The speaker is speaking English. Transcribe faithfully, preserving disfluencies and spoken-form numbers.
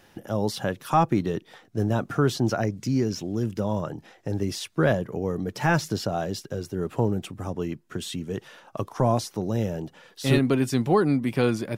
else had copied it, then that person's ideas lived on and they spread or metastasized, as their opponents would probably perceive it, across the land. So, and but it's important because at